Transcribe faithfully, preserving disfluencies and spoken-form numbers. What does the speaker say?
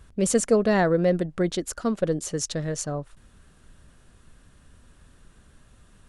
Missus Kildare remembered Bridget's confidences to herself.